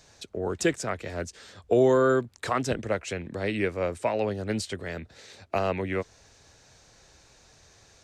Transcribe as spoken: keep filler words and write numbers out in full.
or TikTok ads or content production, right? You have a following on Instagram, um, or you have